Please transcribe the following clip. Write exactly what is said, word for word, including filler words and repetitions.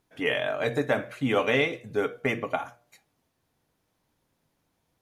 Pierre était un prieuré de Pébrac.